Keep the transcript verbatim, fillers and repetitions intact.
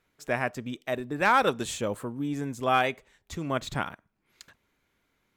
that had to be edited out of the show for reasons like too much time.